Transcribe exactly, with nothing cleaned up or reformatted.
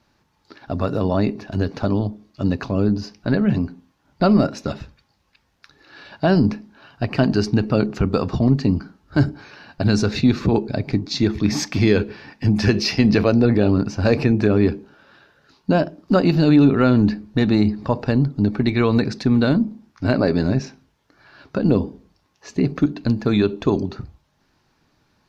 about the light and the tunnel and the clouds and everything. None of that stuff. And I can't just nip out for a bit of haunting. And there's a few folk I could cheerfully scare into a change of undergarments, I can tell you. Now, not even a wee look around, maybe pop in when the pretty girl next to him down. That might be nice. But no, stay put until you're told.